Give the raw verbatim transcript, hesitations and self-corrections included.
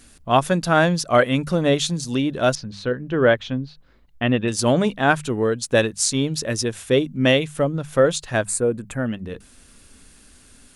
Oftentimes, our inclinations lead us in certain directions, and it is only afterwards that it seems as if fate may from the first have so determined it.